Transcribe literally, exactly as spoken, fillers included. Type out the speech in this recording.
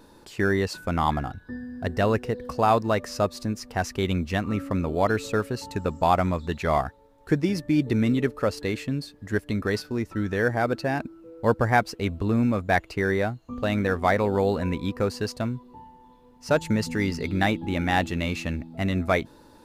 curious phenomenon. A delicate, cloud-like substance cascading gently from the water surface to the bottom of the jar. Could these be diminutive crustaceans drifting gracefully through their habitat? Or perhaps a bloom of bacteria playing their vital role in the ecosystem? Such mysteries ignite the imagination and invite